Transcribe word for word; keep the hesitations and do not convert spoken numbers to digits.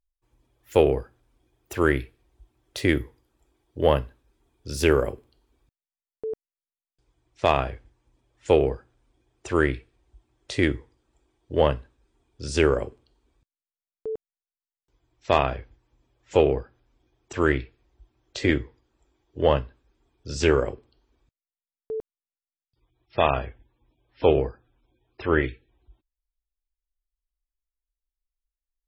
four, three, two, one, zero. five, four, three, two, one, zero. five, four, three, two, one, zero. five, four, three,